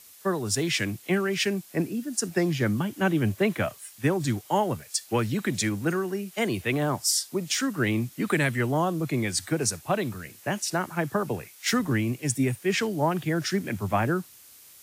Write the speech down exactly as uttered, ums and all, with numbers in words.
fertilization, aeration, and even some things you might not even think of. They'll do all of it, while you can do literally anything else. With TruGreen, you can have your lawn looking as good as a putting green. That's not hyperbole. TruGreen is the official lawn care treatment provider